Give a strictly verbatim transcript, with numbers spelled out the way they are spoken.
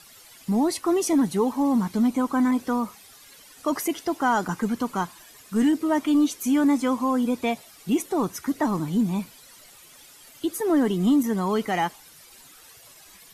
申込者の情報をまとめておかないと、国籍とか学部とかグループ分けに必要な情報を入れてリストを作った方がいいね。いつもより人数が多いから、